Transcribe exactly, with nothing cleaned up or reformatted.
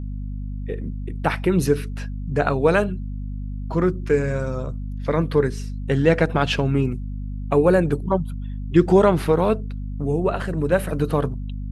التحكيم زفت ده اولا. كرة آه، فران توريس اللي هي كانت مع تشاوميني، اولا دي كرة دي كرة انفراد، وهو اخر مدافع، دي طرد.